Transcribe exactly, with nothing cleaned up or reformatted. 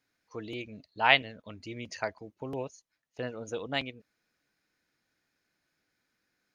Kollegen Leinen und Dimitrakopoulos findet unsere uneingeschränkte